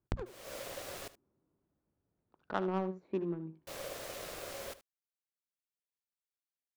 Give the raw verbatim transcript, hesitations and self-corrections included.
каналы с фильмами